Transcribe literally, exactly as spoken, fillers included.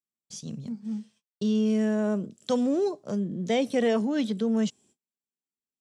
сім'ям. Угу. І тому деякі реагують і думають,